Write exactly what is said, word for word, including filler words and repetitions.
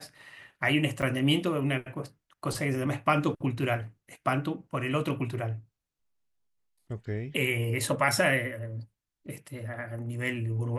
hay un extrañamiento, una cosa que se llama espanto cultural, espanto por el otro cultural. Ok. Eh, eso pasa eh, este, a nivel ur-